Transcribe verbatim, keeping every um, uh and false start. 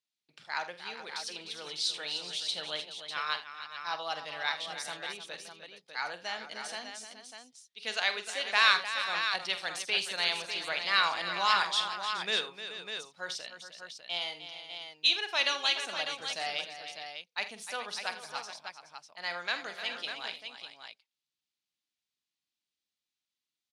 proud of you, which seems really strange to like not have a lot of interaction with somebody, but proud of them in a sense. Because I would sit back from a different space than I am with you right now and watch you move, move, person. And even if I don't like somebody per se, I can still respect the hustle. And I remember thinking like,